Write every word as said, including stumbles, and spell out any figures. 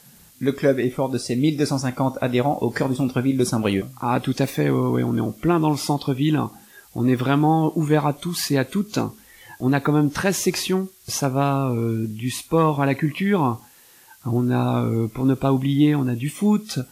Le club est fort de ses mille deux cent cinquante adhérents au cœur du centre-ville de Saint-Brieuc. Ah, tout à fait, ouais, ouais, on est en plein dans le centre-ville. On est vraiment ouvert à tous et à toutes. On a quand même treize sections. Ça va euh, du sport à la culture. On a, euh, pour ne pas oublier, on a du foot,